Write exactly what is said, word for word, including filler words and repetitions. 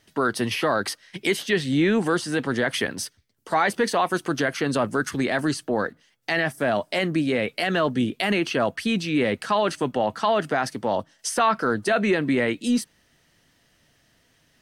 experts and sharks. It's just you versus the projections. Prize Picks offers projections on virtually every sport. N F L, N B A, M L B, N H L, P G A, college football, college basketball, soccer, W N B A, East.